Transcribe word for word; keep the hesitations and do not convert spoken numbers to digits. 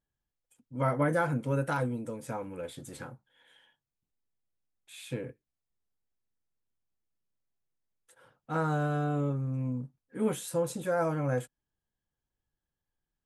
玩玩家很多的大运动项目了，实际上是。嗯，如果是从兴趣爱好上来说。